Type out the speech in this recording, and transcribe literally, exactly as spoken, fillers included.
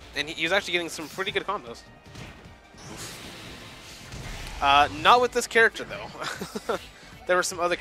And he, he was actually getting some pretty good combos. Uh, not with this character, though. There were some other